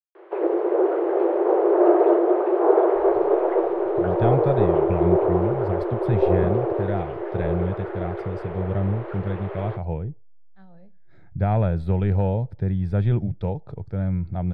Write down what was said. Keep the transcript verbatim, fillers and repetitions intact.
Vítám tady Blanku, zástupce žen, která trénuje teď krátce sebeobranu, konkrétně Kalach, ahoj. Ahoj. Dále Zoliho, který zažil útok, o kterém nám